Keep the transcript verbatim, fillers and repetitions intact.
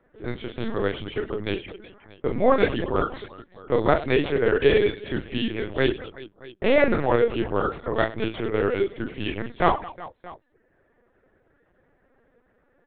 interesting relationship with nature. The more that he works, the less nature there is to feed his labor. And the more that he works, the less nature there is to feed himself.